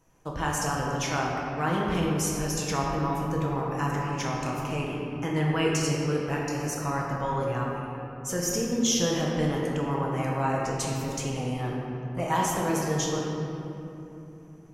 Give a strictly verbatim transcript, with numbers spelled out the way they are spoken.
Passed out in the truck. Ryan Payne was supposed to drop him off at the dorm after he dropped off Katie, and then wait to take Luke back to his car at the bowling alley. So Stephen should have been at the dorm when they arrived at two fifteen a m They asked the residential